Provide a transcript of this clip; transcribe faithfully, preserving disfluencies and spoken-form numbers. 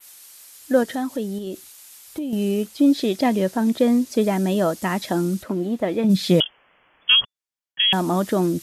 洛川会议对于军事战略方针虽然没有达成统一的认识，某种